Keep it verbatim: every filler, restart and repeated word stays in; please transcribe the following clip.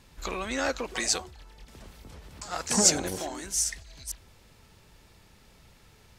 Eccolo nominato, eccolo preso. Attenzione, oh. Points.